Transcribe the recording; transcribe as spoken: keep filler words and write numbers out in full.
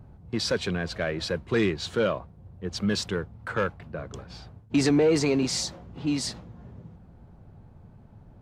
He's such a nice guy. He said, please, Phil, it's Mister Kirk Douglas. He's amazing, and he's... he's...